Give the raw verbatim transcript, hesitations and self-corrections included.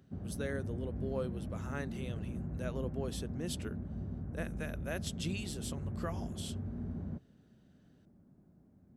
was there, the little boy was behind him, and he, that little boy said, "Mister, that, that, that's Jesus on the cross."